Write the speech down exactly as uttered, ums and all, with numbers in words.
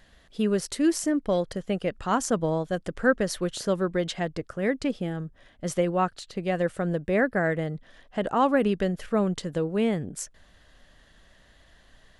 He was too simple to think it possible that the purpose which Silverbridge had declared to him as they walked together from the Bear Garden had already been thrown to the winds.